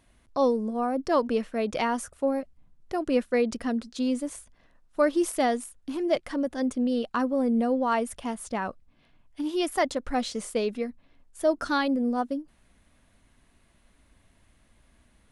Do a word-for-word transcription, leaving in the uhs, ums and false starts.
Oh, Laura, don't be afraid to ask for it. Don't be afraid to come to Jesus. For he says, Him that cometh unto me I will in no wise cast out. And he is such a precious Savior, so kind and loving.